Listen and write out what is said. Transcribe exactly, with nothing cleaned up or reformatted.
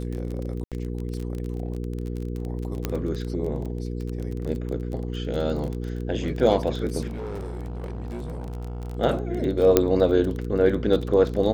celui à, à gauche, du coup, il se prenait pour un, pour un cowboy. Pablo Escobar. C'était terrible. Ouais, pour être franc. Ah, non. Ah, j'ai eu peur hein, parce que. Une heure et demie, deux heures. Ah oui, bah, on, avait loupé, on avait loupé notre correspondant.